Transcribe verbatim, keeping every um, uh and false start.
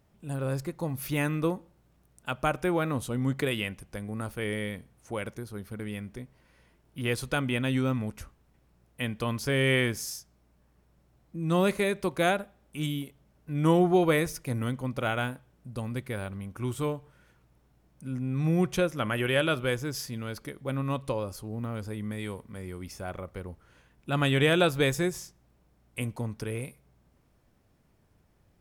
La verdad es que confiando, aparte, bueno, soy muy creyente, tengo una fe fuerte, soy ferviente, y eso también ayuda mucho. Entonces, no dejé de tocar y no hubo vez que no encontrara dónde quedarme. Incluso muchas, la mayoría de las veces, si no es que, bueno, no todas, hubo una vez ahí medio, medio bizarra, pero la mayoría de las veces encontré